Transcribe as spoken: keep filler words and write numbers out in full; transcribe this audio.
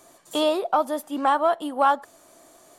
Ell els estimava igual que